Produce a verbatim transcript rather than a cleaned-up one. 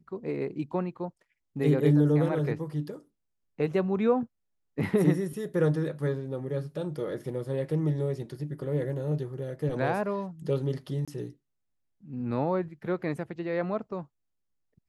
eh, icónico de ¿Él, Gabriel él no lo García ganó hace Márquez. poquito? Él ya murió. Sí, sí, sí, pero antes, pues no murió hace tanto. Es que no sabía que en mil novecientos y pico lo había ganado. Yo juraba que era más Claro, dos mil quince. no, él creo que en esa fecha ya había muerto.